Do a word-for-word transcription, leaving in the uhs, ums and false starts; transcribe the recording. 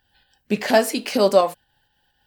Because he killed off